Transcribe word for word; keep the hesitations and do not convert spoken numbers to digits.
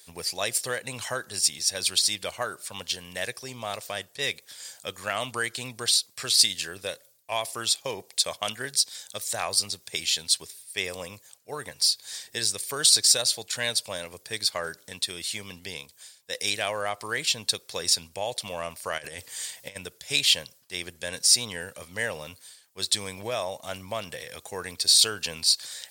with life-threatening heart disease has received a heart from a genetically modified pig, a groundbreaking procedure that offers hope to hundreds of thousands of patients with failing organs. It is the first successful transplant of a pig's heart into a human being. The eight-hour operation took place in Baltimore on Friday, and the patient, David Bennett Senior of Maryland, was doing well on Monday, according to surgeons